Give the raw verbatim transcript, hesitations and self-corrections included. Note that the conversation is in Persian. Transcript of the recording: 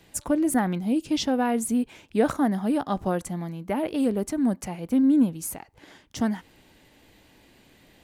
کل زمین‌های کشاورزی یا خانه‌های آپارتمانی در ایالات متحده می‌نویسد، چون